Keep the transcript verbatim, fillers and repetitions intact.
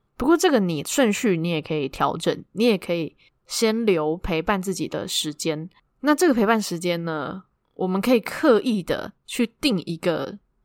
不过这个你顺序你也可以调整，你也可以先留陪伴自己的时间。那这个陪伴时间呢，我们可以刻意的去定一个